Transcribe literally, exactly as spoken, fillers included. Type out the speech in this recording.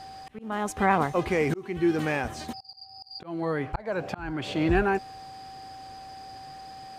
Three miles per hour. Okay, who can do the maths? Don't worry, I got a time machine and I...